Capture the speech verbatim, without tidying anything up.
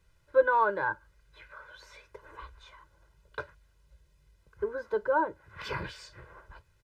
banana. You will see the future. It was the gun. Yes.